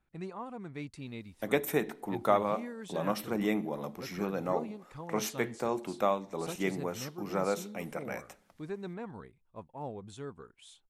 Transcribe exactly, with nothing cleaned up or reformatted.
Aquest fet col·locava la nostra llengua en la posició de nou respecte al total de les llengües usades a Internet.